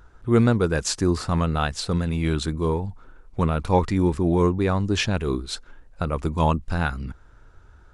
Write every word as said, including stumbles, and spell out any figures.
Remember that still summer night so many years ago, when I talked to you of the world beyond the shadows, and of the god Pan.